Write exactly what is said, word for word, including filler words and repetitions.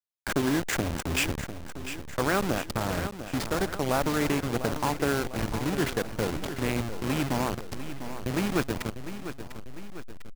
career transition. Around that time, she started collaborating with an author and leadership coach named Lee Moss. Lee was a